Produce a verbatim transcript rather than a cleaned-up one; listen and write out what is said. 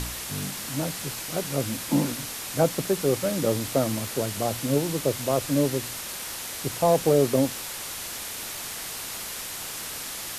And that's just, that doesn't, that particular thing doesn't sound much like bossa nova, because bossa nova, guitar players don't